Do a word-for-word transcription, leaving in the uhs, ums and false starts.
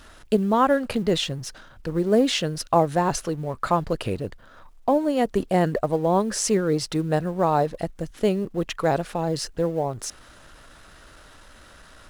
In modern conditions, the relations are vastly more complicated. Only at the end of a long series do men arrive at the thing which gratifies their wants.